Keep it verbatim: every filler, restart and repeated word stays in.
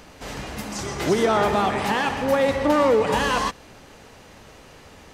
We are about halfway through half.